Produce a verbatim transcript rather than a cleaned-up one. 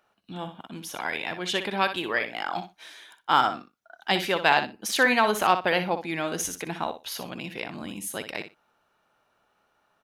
Oh, I'm sorry. I wish I could hug you right now. Um, I feel bad stirring all this up, but I hope you know this is gonna help so many families. Like I